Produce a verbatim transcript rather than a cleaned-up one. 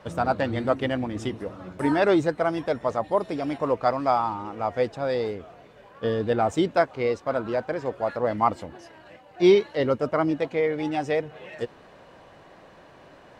Están atendiendo aquí en el municipio. Primero hice el trámite del pasaporte y ya me colocaron la, la fecha de, eh, de la cita, que es para el día tres o cuatro de marzo. Y el otro trámite que vine a hacer